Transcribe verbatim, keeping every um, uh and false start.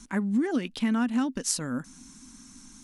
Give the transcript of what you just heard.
I really cannot help it, sir.